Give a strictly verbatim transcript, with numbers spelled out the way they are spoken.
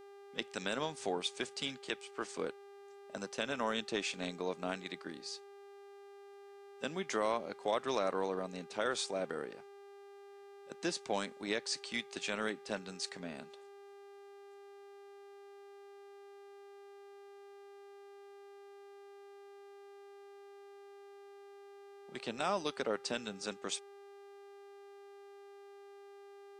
Make the minimum force fifteen kips per foot and the tenon orientation angle of ninety degrees. Then we draw a quadrilateral around the entire slab area. At this point, we execute the generate tendons command. We can now look at our tendons in perspective.